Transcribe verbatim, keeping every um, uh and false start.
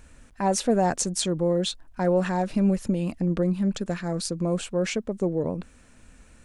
"As for that," said Sir Bors, "I will have him with me, and bring him to the house of most worship of the world."